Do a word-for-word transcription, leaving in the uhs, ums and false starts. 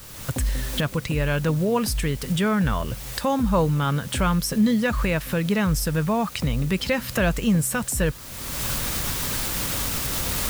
rapporterar The Wall Street Journal. Tom Homan, Trumps nya chef för gränsövervakning, bekräftar att insatser